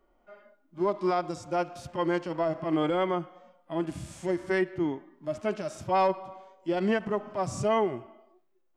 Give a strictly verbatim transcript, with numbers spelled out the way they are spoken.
do outro lado da cidade, principalmente ao bairro Panorama, onde foi feito bastante asfalto. E a minha preocupação